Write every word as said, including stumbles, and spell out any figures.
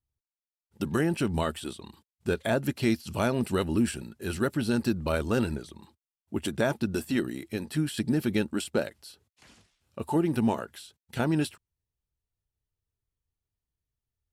The branch of Marxism that advocates violent revolution is represented by Leninism, which adapted the theory in two significant respects. According to Marx, communist